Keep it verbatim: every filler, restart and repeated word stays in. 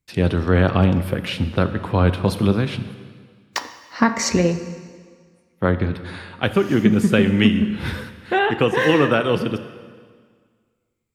He had a rare eye infection that required hospitalization. Huxley. Very good. I thought you were going to say me, because all of that also just